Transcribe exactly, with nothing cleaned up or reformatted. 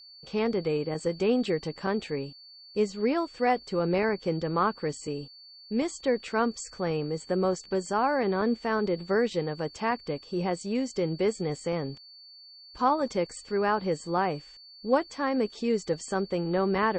candidate as a danger to country, is real threat to American democracy. Mister Trump's claim is the most bizarre and unfounded version of a tactic he has used in business and politics throughout his life. What time accused of something, no matter